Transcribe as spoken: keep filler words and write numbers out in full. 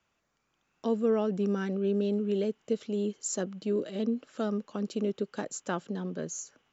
overall demand remained relatively subdued and firms continued to cut staff numbers